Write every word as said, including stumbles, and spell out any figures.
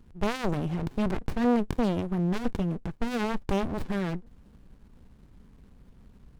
Barely had Hubert turned the key when knocking at the far-off gate was heard.